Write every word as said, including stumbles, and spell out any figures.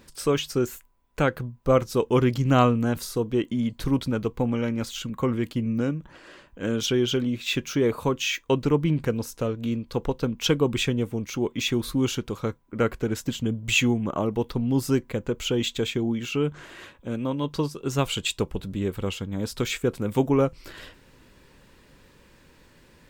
coś, co jest tak bardzo oryginalne w sobie i trudne do pomylenia z czymkolwiek innym, że jeżeli się czuje choć odrobinkę nostalgii, to potem czego by się nie włączyło i się usłyszy to charakterystyczny bzium, albo to muzykę, te przejścia się ujrzy, no, no to zawsze ci to podbije wrażenia. Jest to świetne. W ogóle